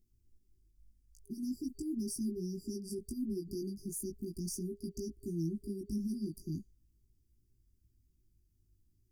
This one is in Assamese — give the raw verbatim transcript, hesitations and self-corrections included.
ঊনসত্তৰ বছৰ বয়সত জ্যোতিৰ্বৈজ্ঞানিক হিচাপ নিকাচৰ কিতাপকৰণ কৰোঁতাহে লিখা।